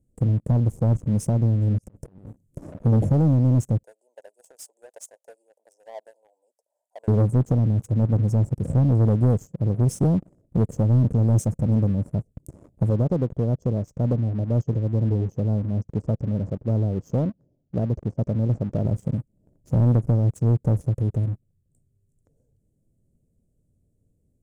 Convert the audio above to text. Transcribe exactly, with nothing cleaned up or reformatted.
כמנכ"ל בפועל של משרד לעניינים אסטרטגיים, ובכל עניינים אסטרטגיים בדגש על סוגיות אסטרטגיות בזירה הבינלאומית, המעורבות של המעצמות במזרח התיכון ובדגש על רוסיה וקשרים עם כללי השחקנים במרחב. עבודת הדוקטורט שלה עסקה במעמדה של ירדן בירושלים מאז תקופת המלך עבדאללה הראשון ועד בתקופת המלך עבדאללה השני. שלום דוקטור אצלי, טוב שאתה איתנו.